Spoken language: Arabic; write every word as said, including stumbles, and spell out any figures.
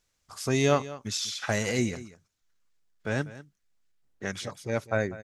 شخصية مش حقيقية، فاهم؟ يعني شخصية في حاجة.